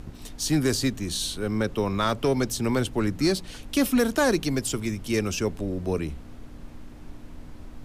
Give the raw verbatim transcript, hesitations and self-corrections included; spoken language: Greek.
σύνδεσή της με το ΝΑΤΟ, με τις Ηνωμένες Πολιτείες και φλερτάρει και με τη Σοβιετική Ένωση όπου μπορεί.